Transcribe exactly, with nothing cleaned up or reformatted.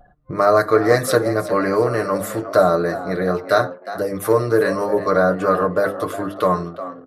Ma l'accoglienza di Napoleone non fu tale, in realtà, da infondere nuovo coraggio a Roberto Fulton.